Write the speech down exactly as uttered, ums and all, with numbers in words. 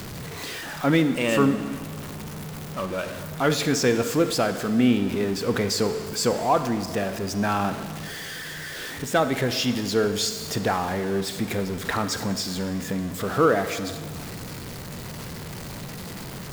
I mean, and, for, oh, go ahead. I was just going to say the flip side for me is, okay, so so Audrey's death is not, it's not because she deserves to die or it's because of consequences or anything for her actions.